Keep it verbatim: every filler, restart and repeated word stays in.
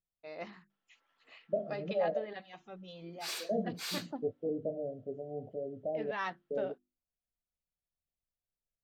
eh, Beh, non qualche lato è, della mia famiglia. non è difficile solitamente, comunque l'Italia è Esatto.